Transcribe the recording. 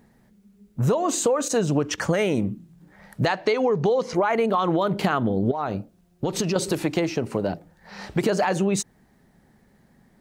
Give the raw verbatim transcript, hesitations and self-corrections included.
Those sources which claim that they were both riding on one camel, why? What's the justification for that? Because as we